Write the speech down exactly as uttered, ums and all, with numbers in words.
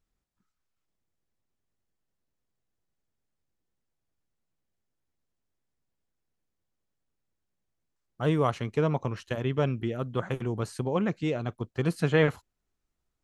ايوه، عشان كده ما كانوش تقريبا بيأدوا حلو. بس بقول لك ايه، انا كنت لسه شايف